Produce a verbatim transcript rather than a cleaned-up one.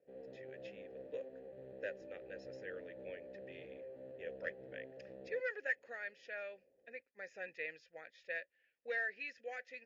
to achieve a book. That's not necessarily going to be, you know, break the bank. Do you remember that crime show? I think my son James watched it, where he's watching